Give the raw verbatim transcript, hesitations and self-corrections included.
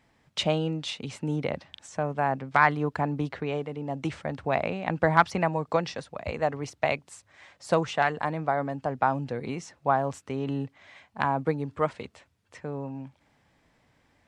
change is needed so that value can be created in a different way, and perhaps in a more conscious way that respects social and environmental boundaries while still uh, bringing profit to